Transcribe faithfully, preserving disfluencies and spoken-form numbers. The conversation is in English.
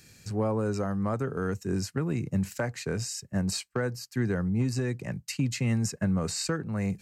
as well as our Mother Earth, is really infectious and spreads through their music and teachings, and most certainly